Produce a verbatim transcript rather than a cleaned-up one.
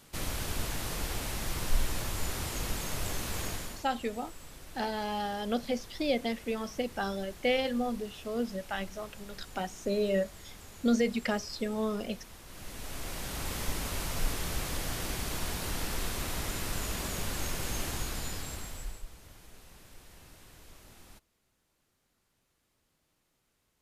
Ça, tu vois? Heu, notre esprit est influencé par, heu, tellement de choses, par exemple notre passé, heu, nos éducations, et